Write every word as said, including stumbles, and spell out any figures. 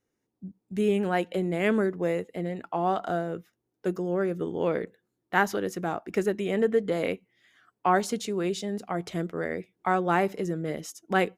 being like enamored with and in awe of the glory of the Lord. That's what it's about. Because at the end of the day, our situations are temporary. Our life is a mist. Like